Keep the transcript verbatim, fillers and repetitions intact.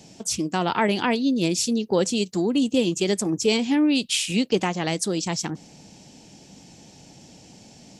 请到了二零二一年悉尼国际独立电影节的总监 Henry 徐给大家来做一下详细。